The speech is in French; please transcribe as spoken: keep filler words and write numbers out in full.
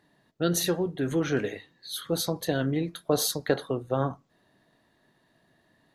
vingt-six route de Vaugelet, soixante et un mille trois cent quatre-vingts